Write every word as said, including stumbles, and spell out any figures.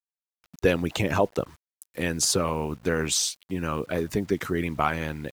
then we can't help them. And so there's, you know, I think that creating buy-in